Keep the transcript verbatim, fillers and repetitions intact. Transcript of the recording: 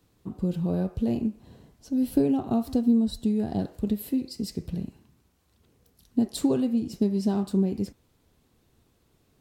på et højere plan, så vi føler ofte, at vi må styre alt på det fysiske plan. Naturligvis vil vi så automatisk